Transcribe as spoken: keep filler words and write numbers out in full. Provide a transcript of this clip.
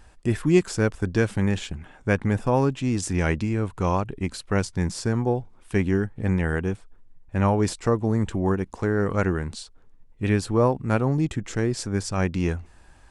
If we accept the definition that mythology is the idea of God expressed in symbol, figure, and narrative, and always struggling toward a clearer utterance, it is well not only to trace this idea,